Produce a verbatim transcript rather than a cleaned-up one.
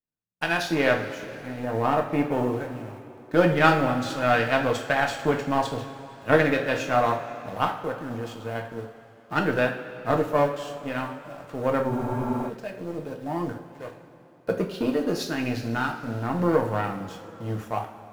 And that's the average. You know, a lot of people, you know, good young ones, uh, have those fast twitch muscles. They're going to get that shot off a lot quicker and just as accurate. Under that, other folks, you know, for whatever reason, it'll take a little bit longer. But the key to this thing is not the number of rounds you fire.